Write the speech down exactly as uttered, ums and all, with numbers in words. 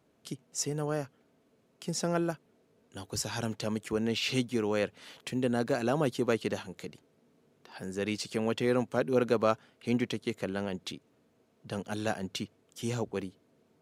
Ki sai na waya. Kin san Allah? Na kusa haramta miki wannan shegiyar wayar tunda na ga alama ke baki da hankali. Hanzari cikin wata irin faduwar gaba Hindu take kallon anti. Dan Allah anti, ki yi haƙuri.